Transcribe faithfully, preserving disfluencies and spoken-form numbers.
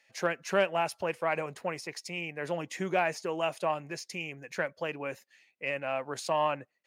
Trent Trent last played for Idaho in twenty sixteen. There's only two guys still left on this team that Trent played with, in uh, Rasan